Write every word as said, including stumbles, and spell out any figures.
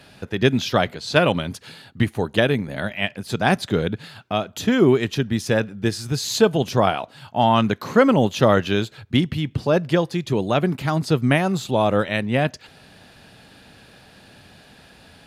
that they didn't strike a settlement before getting there, and so that's good. Uh, two, it should be said this is the civil trial. On the criminal charges, B P pled guilty to eleven counts of manslaughter, and yet